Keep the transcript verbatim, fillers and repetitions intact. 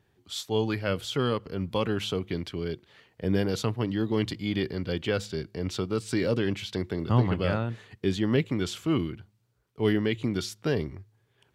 slowly have syrup and butter soak into it, and then at some point you're going to eat it and digest it. And so that's the other interesting thing to oh think about God. is you're making this food, or you're making this thing,